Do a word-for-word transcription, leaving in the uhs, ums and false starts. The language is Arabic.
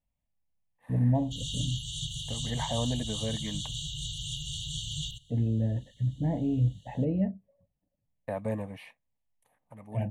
بالمنطق يعني. طب ايه الحيوان اللي بيغير جلده؟ ال- كان اسمها ايه؟ السحلية. تعبان يا باشا. انا بقول